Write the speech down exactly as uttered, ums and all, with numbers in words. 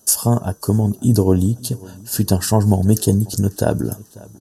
Le frein à commande hydraulique fut un changement mécanique notable.